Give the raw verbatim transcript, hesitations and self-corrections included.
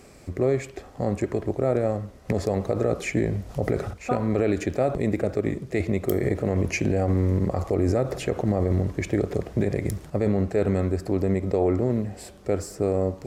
În Ploiești, a început lucrarea, nu s-au încadrat și au plecat. Și am relicitat, indicatorii tehnico-economici le-am actualizat și acum avem un câștigător de reghin. Avem un termen destul de mic, două luni, sper să